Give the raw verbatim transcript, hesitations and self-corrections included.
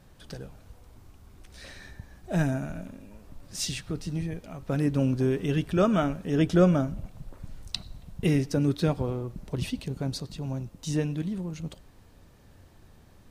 tout à l'heure. Euh, si je continue à parler donc de Eric Lhomme, Eric Lhomme est un auteur euh, prolifique, il a quand même sorti au moins une dizaine de livres, je me trompe.